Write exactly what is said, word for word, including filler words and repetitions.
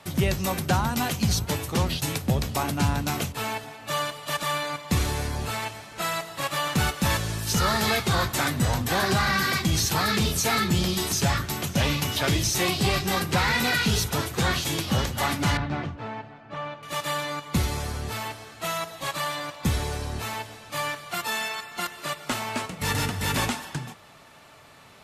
Jednog dana ispod krošnji od banana Son lepota gondola i slanica Mica venčali se jednog dana ispod krošnji od banana.